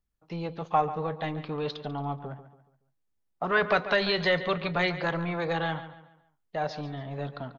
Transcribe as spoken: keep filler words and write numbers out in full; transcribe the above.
है तो फालतू का टाइम क्यों वेस्ट करना वहां पे। और भाई पता ही है जयपुर की भाई गर्मी वगैरह क्या सीन है इधर का।